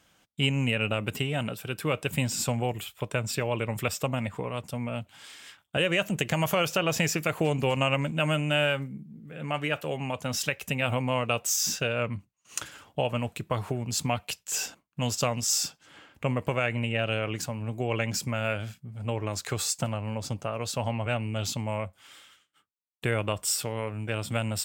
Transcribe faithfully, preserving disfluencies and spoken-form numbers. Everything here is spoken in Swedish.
in i det där beteendet. För det tror jag att det finns en sån våldspotential i de flesta människor. Att de, jag vet inte, kan man föreställa sig en situation då när, de, när man, man vet om att en släktingar har mördats eh, av en ockupationsmakt någonstans. De är på väg ner, liksom, de går längs med Norrlandskusten eller något sånt där. Och så har man vänner som har dödats och deras vänner